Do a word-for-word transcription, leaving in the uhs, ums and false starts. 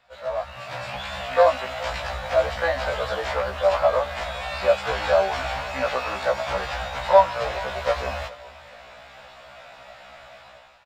Donde la defensa de los derechos del trabajador sea prioridad uno. Y nosotros luchamos por eso, contra la desocupación.